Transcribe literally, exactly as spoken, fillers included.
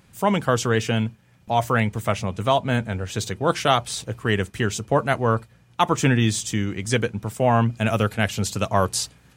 from incarceration, offering professional development and artistic workshops, a creative peer support network, opportunities to exhibit and perform, and other connections to the arts